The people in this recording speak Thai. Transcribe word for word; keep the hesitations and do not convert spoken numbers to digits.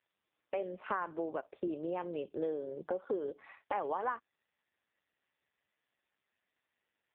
เป็นชาบูแบบพรีเมียมนิดนึงก็คือแต่ว่าล่ะ